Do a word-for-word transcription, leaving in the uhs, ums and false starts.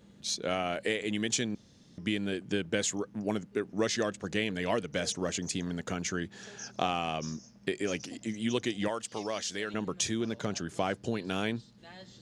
Uh, and you mentioned being the, the best, one of the rush yards per game. They are the best rushing team in the country. Um, it, like, if you look at yards per rush, they are number two in the country, five point nine.